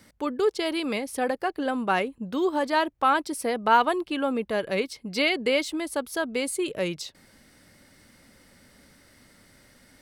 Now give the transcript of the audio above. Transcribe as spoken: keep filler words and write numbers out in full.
पुडुचेरीमे सड़कक लम्बाई दू हजार पाँच सए बावन किलोमीटर अछि जे देशमे सबसँ बेसी अछि।